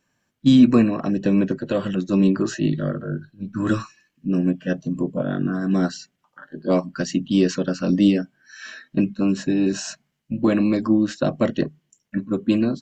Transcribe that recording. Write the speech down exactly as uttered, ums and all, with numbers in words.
Y bueno, a mí también me toca trabajar los domingos y la verdad es muy duro. No me queda tiempo para nada más. Aparte trabajo casi diez horas al día. Entonces, bueno, me gusta, aparte, en propinas.